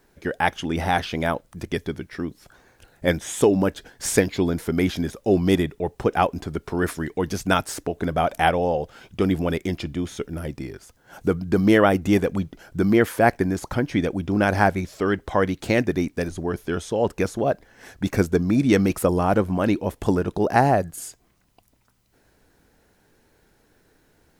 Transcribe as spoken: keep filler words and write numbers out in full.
You're actually hashing out to get to the truth. And so much central information is omitted or put out into the periphery or just not spoken about at all. You don't even want to introduce certain ideas. The the mere idea that we, the mere fact in this country that we do not have a third party candidate that is worth their salt. Guess what? Because the media makes a lot of money off political ads.